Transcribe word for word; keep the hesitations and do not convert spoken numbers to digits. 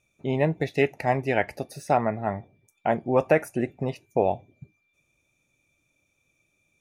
Ihnen besteht kein direkter Zusammenhang, ein Urtext liegt nicht vor.